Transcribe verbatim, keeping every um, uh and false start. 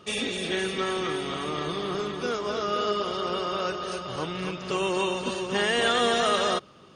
हम तो हैं